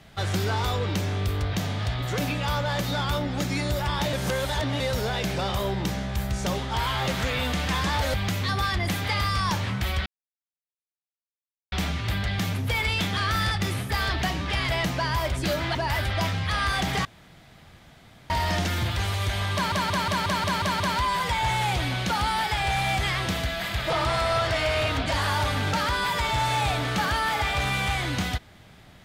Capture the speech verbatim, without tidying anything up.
Alone, drinking all night long with you, I prevent me like home. So I drink alone. I wanna stop sitting all the song, forget about you, words that all done. Falling, falling, falling down, falling, falling.